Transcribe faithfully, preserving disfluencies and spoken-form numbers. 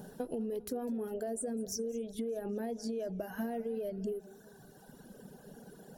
Umetoa mwangaza mzuri juu ya maji ya bahari yaliyo